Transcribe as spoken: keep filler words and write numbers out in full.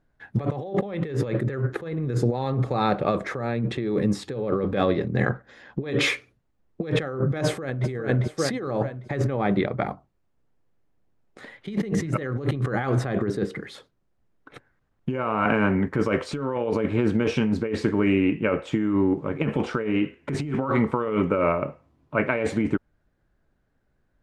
But the whole point is like they're planning this long plot of trying to instill a rebellion there, which which our best friend here, and Cyril, has no idea about. He thinks he's there looking for outside resistors. Yeah, and because like Cyril's like his mission's basically you know to like infiltrate because he's working for the like I S B